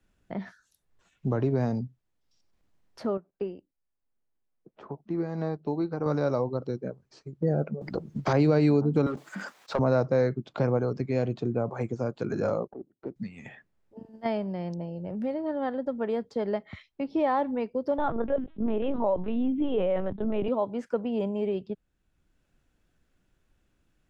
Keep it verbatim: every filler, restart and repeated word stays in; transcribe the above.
बड़ी बहन। छोटी। छोटी बहन है तो भी घर वाले अलाउ कर देते हैं, सही है यार। मतलब भाई भाई हो तो चलो समझ आता है, कुछ घर वाले होते कि यार चल जा भाई के साथ चले जा, कोई दिक्कत नहीं है। नहीं नहीं नहीं नहीं, मेरे घर वाले तो बढ़िया चिल है, क्योंकि यार मेरे को तो ना, मतलब मेरी हॉबीज ही है, मतलब मेरी हॉबीज कभी ये नहीं रही कि